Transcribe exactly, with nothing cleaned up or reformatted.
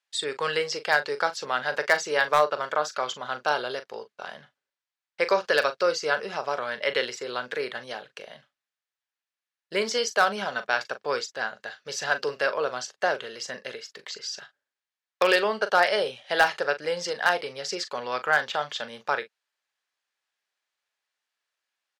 Sykun Linsi kääntyi katsomaan häntä käsiään valtavan raskausmahan päällä lepuuttaen. He kohtelevat toisiaan yhä varoen edellisillan riidan jälkeen. Linsistä on ihana päästä pois täältä, missä hän tuntee olevansa täydellisen eristyksissä. Oli lunta tai ei, he lähtevät Linsin äidin ja siskon luo Grand Junctioniin pari